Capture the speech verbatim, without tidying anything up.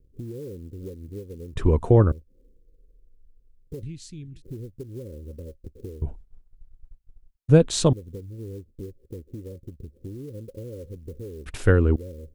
He earned when driven into a corner, but he seemed to have been wrong about the crew. That some of them were as brisk as he wanted to see, and all had behaved fairly well.